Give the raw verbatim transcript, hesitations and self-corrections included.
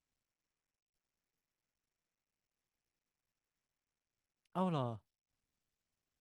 เอ้าเหรอ